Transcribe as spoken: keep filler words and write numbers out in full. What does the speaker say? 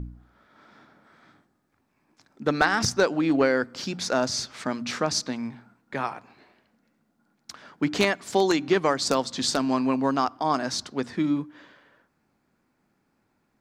The mask that we wear keeps us from trusting God. We can't fully give ourselves to someone when we're not honest with who